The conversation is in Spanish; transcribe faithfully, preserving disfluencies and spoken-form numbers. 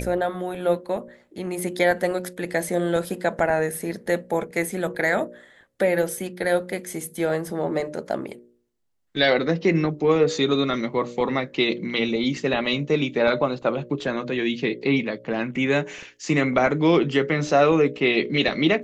Suena muy loco y ni siquiera tengo explicación lógica para decirte por qué sí lo creo, pero sí creo que existió en su momento también. La verdad es que no puedo decirlo de una mejor forma que me leíste la mente, literal, cuando estaba escuchándote, yo dije, hey, la Atlántida. Sin embargo, yo he pensado de que, mira, mira